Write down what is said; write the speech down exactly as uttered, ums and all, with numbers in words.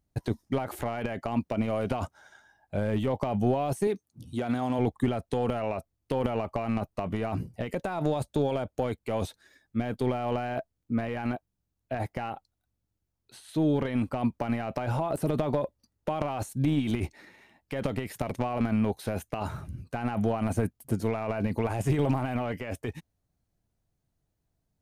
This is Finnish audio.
Black Friday-kampanjoita joka vuosi, ja ne on ollut kyllä todella, todella kannattavia. Eikä tämä vuosi tule ole poikkeus. Me tulee olemaan meidän ehkä suurin kampanja, tai sanotaanko paras diili Keto Kickstart-valmennuksesta tänä vuonna. Se tulee olemaan niin kuin lähes ilmainen oikeasti.